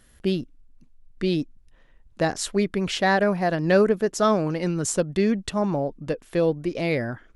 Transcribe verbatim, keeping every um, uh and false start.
beat, beat. That sweeping shadow had a note of its own in the subdued tumult that filled the air.